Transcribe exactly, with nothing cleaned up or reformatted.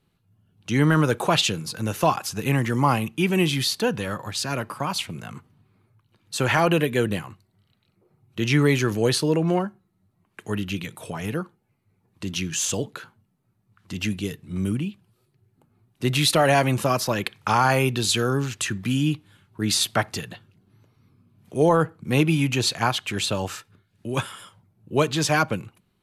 Do you remember the questions and the thoughts that entered your mind even as you stood there or sat across from them? So how did it go down? Did you raise your voice a little more? Or did you get quieter? Did you sulk? Did you get moody? Did you start having thoughts like, I deserve to be respected? Or maybe you just asked yourself, what just happened?